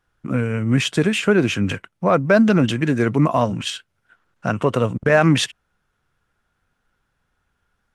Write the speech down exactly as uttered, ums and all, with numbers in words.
E, müşteri şöyle düşünecek. Var benden önce birileri bunu almış. Yani fotoğrafı beğenmiş.